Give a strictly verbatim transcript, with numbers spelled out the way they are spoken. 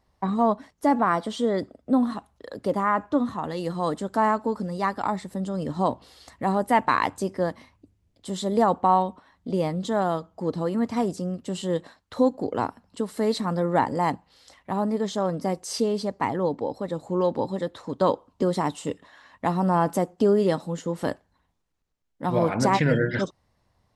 然后再把就是弄好，呃给它炖好了以后，就高压锅可能压个二十分钟以后，然后再把这个就是料包连着骨头，因为它已经就是脱骨了，就非常的软烂。然后那个时候你再切一些白萝卜或者胡萝卜或者土豆丢下去，然后呢再丢一点红薯粉，然后哇，那加点。听着真是